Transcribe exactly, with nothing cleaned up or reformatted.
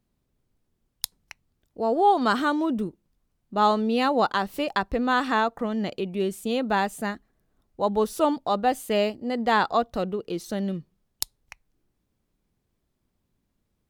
Wɔwoo Mahamudu Bawumia wɔ afe apem ahaakron na aduosia ebiasa wɔ bosom Ɔbɛsɛe ne da a ɔtɔ do ason mu.